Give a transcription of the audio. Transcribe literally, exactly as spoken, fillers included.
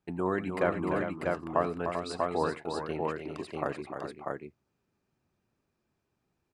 Minority government, government, parliamentary support was gained against his party.